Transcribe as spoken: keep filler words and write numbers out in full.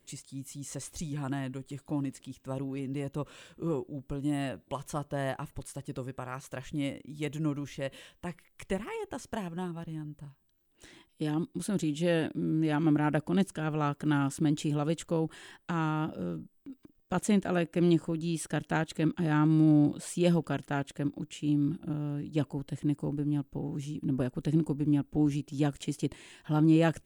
čistící, sestříhané do těch konických tvarů. Jindy je to úplně placaté a v podstatě to vypadá strašně jednoduše. Tak která je ta správná varianta? Já musím říct, že já mám ráda konická vlákna s menší hlavičkou a pacient ale ke mně chodí s kartáčkem a já mu s jeho kartáčkem učím, jakou technikou by měl použít, nebo jakou technikou by měl použít, jak čistit, hlavně jak